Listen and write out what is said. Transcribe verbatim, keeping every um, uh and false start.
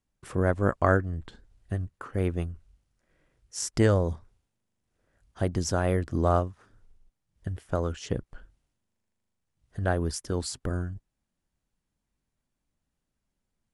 forever ardent and craving. Still, I desired love and fellowship, and I was still spurned.